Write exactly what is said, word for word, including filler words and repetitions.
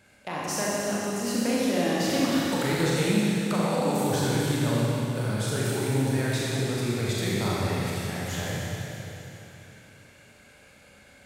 Ja, dus dat, dat is een beetje schimmig. Oké, okay, dat is één. Ik kan me ook wel voorstellen dat je dan, uh, stel je voor iemand werkt zich omdat hij opeens twee banen heeft.